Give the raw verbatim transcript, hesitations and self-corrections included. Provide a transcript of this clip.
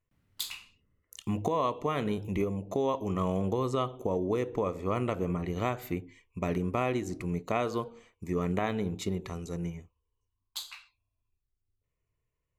Mkoa wa Pwani ndio mkoa unaoongoza kwa uwepo wa viwanda vya malighafi mbalimbali zitumikazo viwandani nchini Tanzania.